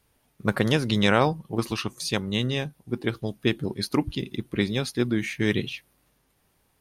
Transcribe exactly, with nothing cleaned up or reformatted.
Наконец генерал, выслушав все мнения, вытряхнул пепел из трубки и произнес следующую речь.